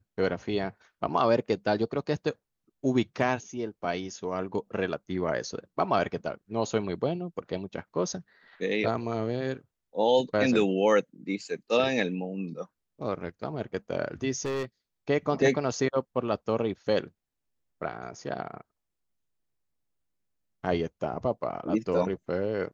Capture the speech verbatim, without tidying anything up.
Geografía. Vamos a ver qué tal. Yo creo que esto, ubicar sí el país o algo relativo a eso. Vamos a ver qué tal. No soy muy bueno porque hay muchas cosas. Okay. Vamos a ver. All in the world, dice, todo sí. En el mundo. Correcto, vamos a ver qué tal. Dice, ¿qué country es conocido por la Torre Eiffel? Francia. Ahí está, papá, la Listo. Torre Eiffel.